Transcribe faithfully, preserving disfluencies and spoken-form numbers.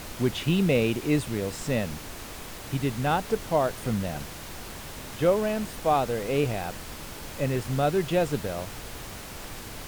which he made Israel sin. He did not depart from them. Joram's father Ahab and his mother Jezebel